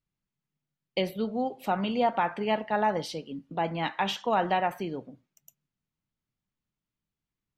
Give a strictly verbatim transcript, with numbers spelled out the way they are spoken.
Ez dugu familia patriarkala desegin, baina asko aldarazi dugu.